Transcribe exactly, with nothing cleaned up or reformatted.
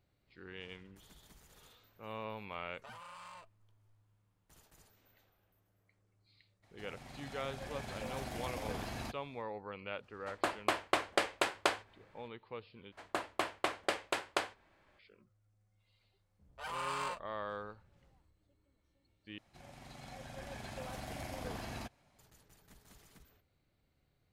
Dreams. Oh my. We got a few guys left. I know one of them is somewhere over in that direction. The only question is, where are the